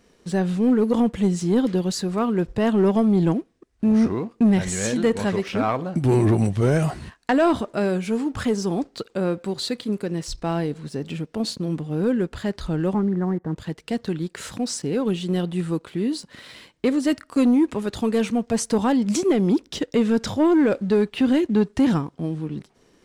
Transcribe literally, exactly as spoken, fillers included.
Nous avons le grand plaisir de recevoir le père Laurent Milon. Bonjour. Merci Manuel, d'être avec Charles. nous. Bonjour mon père. Alors, euh, je vous présente, euh, pour ceux qui ne connaissent pas, et vous êtes, je pense, nombreux, le prêtre Laurent Milon est un prêtre catholique français, originaire du Vaucluse, et vous êtes connu pour votre engagement pastoral dynamique et votre rôle de curé de terrain, on vous le dit.